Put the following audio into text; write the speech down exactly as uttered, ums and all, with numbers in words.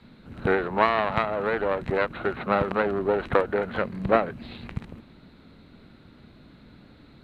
There's a mile high radar gap, so it's not, maybe we better start doing something about it.